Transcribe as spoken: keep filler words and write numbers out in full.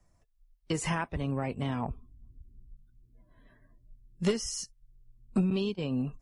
is happening right now. This meeting